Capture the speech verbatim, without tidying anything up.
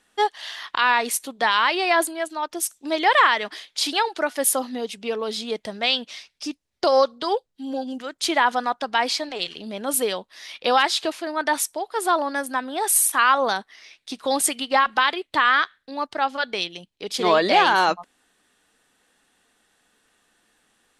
a estudar e aí as minhas notas melhoraram. Tinha um professor meu de biologia também que todo mundo tirava nota baixa nele, menos eu. Eu acho que eu fui uma das poucas alunas na minha sala que consegui gabaritar uma prova dele. Eu tirei dez. Olha,